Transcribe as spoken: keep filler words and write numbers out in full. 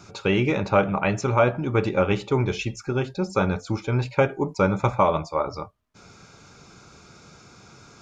Verträge enthalten Einzelheiten über die Errichtung des Schiedsgerichtes, seine Zuständigkeit und seine Verfahrensweise.